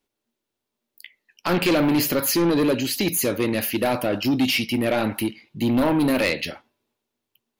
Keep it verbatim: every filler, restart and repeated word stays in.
Anche l'amministrazione della giustizia venne affidata a giudici itineranti di nomina regia.